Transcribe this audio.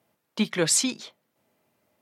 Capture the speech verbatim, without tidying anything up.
Diglossi